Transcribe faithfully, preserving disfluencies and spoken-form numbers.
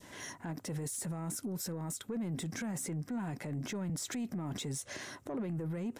Activists have asked, also asked women to dress in black and join street marches following the rape